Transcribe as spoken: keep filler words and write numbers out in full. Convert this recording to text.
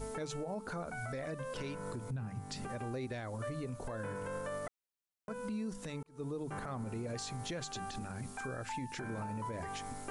As Walcott bade Kate good night at a late hour, he inquired, "What do you think of the little comedy I suggested tonight for our future line of action?"